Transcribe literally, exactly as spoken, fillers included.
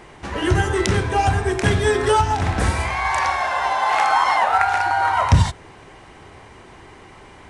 Are you ready to give God everything you got?